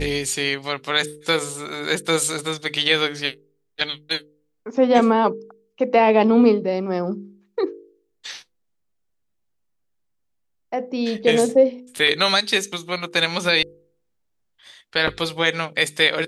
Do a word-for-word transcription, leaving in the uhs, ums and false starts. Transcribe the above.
Sí, sí, por, por estas, estas, estas pequeñas acciones. Se llama que te hagan humilde de nuevo. A ti, yo no sé. Este, no manches, pues bueno, tenemos ahí. Pero pues bueno, este, ahorita